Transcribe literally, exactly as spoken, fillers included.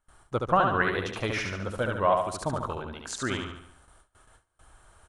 The primary education in the phonograph was comical in the extreme.